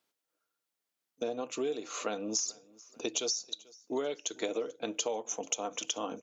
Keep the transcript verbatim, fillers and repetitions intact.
They're not really friends, they just work together and talk from time to time.